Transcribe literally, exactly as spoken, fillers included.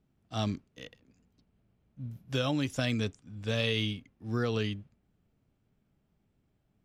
Um, the only thing that they really